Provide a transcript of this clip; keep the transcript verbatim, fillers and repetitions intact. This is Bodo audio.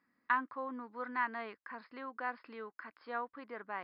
आंखौ नुहुरनानै खारस्लिउ गारस्लिउ खाथियाव फैदेरबाय।